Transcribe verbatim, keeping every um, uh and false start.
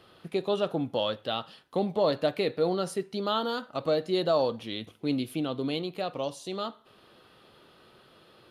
Che cosa comporta? Comporta che per una settimana, a partire da oggi, quindi fino a domenica prossima